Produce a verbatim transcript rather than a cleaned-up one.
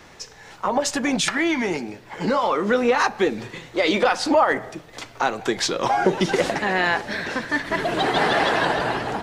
I must have been dreaming. No, it really happened. Yeah, you got smart. I don't think so. Yeah. Uh.